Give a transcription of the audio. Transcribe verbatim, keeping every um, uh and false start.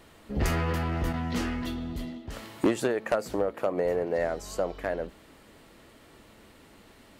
Usually a customer will come in and they have some kind of